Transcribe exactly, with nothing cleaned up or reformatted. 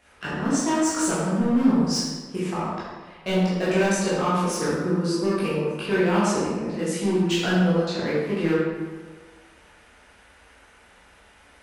"I must ask someone who knows," he thought, and addressed an officer who was looking with curiosity at his huge unmilitary figure.